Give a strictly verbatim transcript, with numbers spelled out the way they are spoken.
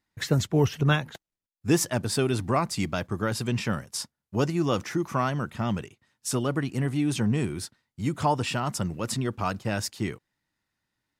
Extend sports to the max. This episode is brought to you by Progressive Insurance. Whether you love true crime or comedy, celebrity interviews or news, you call the shots on what's in your podcast queue.